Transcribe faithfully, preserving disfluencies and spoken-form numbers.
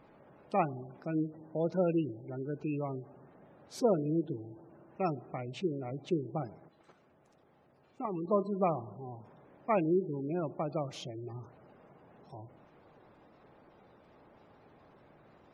但跟伯特利两个地方设牛犊，让百姓来敬拜。那我们都知道啊，拜牛犊没有拜到神啊，好。